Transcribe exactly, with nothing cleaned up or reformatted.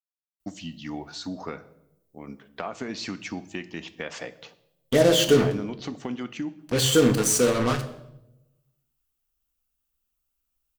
Videosuche. Und dafür ist YouTube wirklich perfekt. Ja, das stimmt. Eine Nutzung von YouTube? Das stimmt, das äh, macht